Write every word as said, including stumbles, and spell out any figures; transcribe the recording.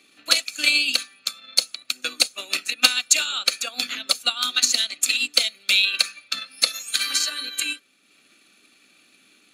with glee. Those bones in my jaw don't have a flaw, my shiny teeth and me. My shiny teeth.